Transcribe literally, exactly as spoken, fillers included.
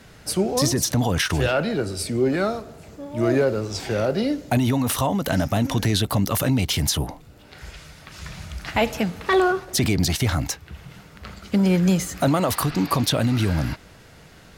Zu uns. Sie sitzt im Rollstuhl. Ferdi, das ist Julia. Julia, das ist Ferdi. Eine junge Frau mit einer Beinprothese kommt auf ein Mädchen zu. Hi Tim. Hallo. Sie geben sich die Hand. Ich bin die Denise. Ein Mann auf Krücken kommt zu einem Jungen.